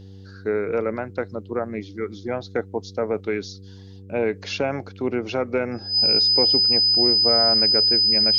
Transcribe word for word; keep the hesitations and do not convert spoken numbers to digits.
elementach, naturalnych związkach podstawa to jest krzem, który w żaden sposób nie wpływa negatywnie na